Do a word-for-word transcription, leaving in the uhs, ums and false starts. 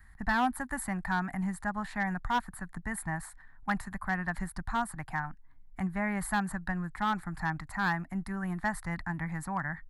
The balance of this income and his double share in the profits of the business went to the credit of his deposit account, and various sums have been withdrawn from time to time and duly invested under his order.